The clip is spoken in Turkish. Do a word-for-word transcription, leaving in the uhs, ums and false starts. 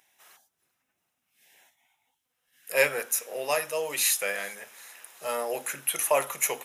Evet, olay da o işte yani. Eee, o kültür farkı çok